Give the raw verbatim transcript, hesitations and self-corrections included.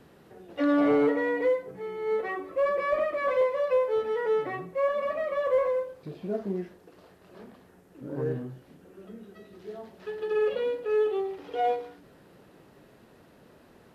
C'est celui-là que je... Ouais.